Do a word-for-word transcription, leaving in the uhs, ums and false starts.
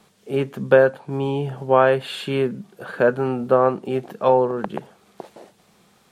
It beat me why she hadn't done it already.